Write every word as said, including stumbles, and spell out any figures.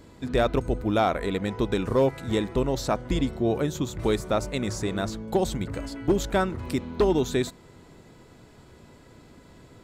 El teatro popular, elementos del rock y el tono satírico en sus puestas en escenas cósmicas. Buscan que todos estos